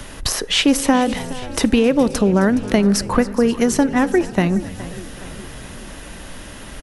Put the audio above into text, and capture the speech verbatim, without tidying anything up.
She said, to be able to learn things quickly isn't everything.